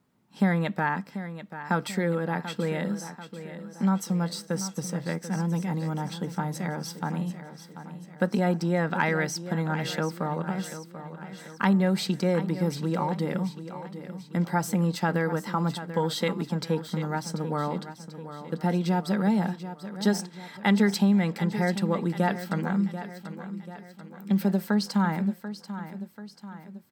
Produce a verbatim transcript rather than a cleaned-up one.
Hearing it back, hearing it back, how true it actually is. Not so much the specifics. I don't think anyone actually finds Eros funny. But the idea of Iris putting on a show for all of us. I know she did because we all do. Impressing each other with how much bullshit we can take from the rest of the world. The petty jabs at Rhea. Just entertainment compared to what we get from them. And for the first time,